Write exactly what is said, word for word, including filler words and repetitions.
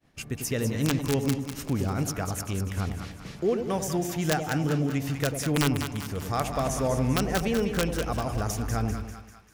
speziell in engen Kurven früher ans Gas gehen kann. Und noch so viele andere Modifikationen, die für Fahrspaß sorgen, man erwähnen könnte, aber auch lassen kann.